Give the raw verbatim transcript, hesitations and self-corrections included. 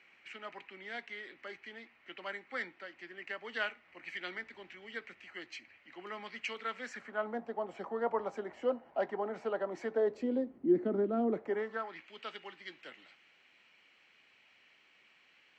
Es una oportunidad que el país tiene que tomar en cuenta y que tiene que apoyar porque finalmente contribuye al prestigio de Chile. Y como lo hemos dicho otras veces, finalmente cuando se juega por la selección hay que ponerse la camiseta de Chile y dejar de lado las querellas o disputas de política interna.